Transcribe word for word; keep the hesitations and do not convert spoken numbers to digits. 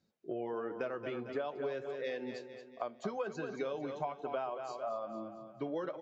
or that are being dealt with. And um, two Wednesdays ago, we talked about um, the word